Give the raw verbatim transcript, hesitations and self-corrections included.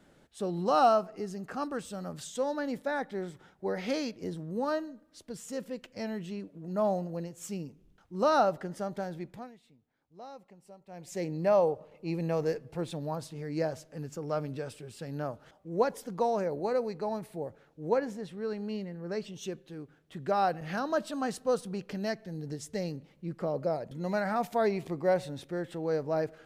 So love is encumbersome of so many factors, where hate is one specific energy known when it's seen. Love can sometimes be punishing. Love can sometimes say no, even though the person wants to hear yes, and it's a loving gesture to say no. What's the goal here? What are we going for? What does this really mean in relationship to, to God? And how much am I supposed to be connecting to this thing you call God? No matter how far you've progressed in a spiritual way of life,